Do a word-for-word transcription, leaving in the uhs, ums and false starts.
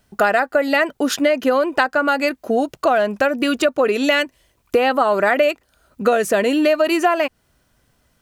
सावकाराकडल्यान उश्णे घेवन ताका मागीर खूब कळंतर दिवचें पडिल्ल्यान ते वावराडेक गळसणिल्लेवरी जालें.